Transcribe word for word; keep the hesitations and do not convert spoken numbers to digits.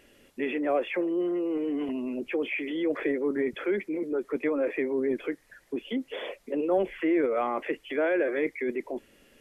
les générations qui ont suivi ont fait évoluer le truc. Nous, de notre côté, on a fait évoluer le truc aussi. Maintenant, c'est un festival avec des concerts